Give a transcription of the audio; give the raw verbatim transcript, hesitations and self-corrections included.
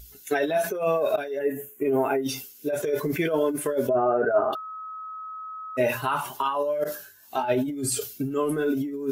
I left the I, I you know I left the computer on for about uh, a half hour. I used normal use